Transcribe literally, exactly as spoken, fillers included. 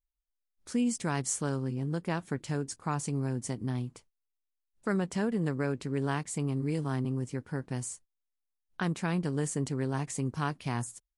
Please drive slowly and look out for toads crossing roads at night. From a toad in the road to relaxing and realigning with your purpose. I'm trying to listen to relaxing podcasts,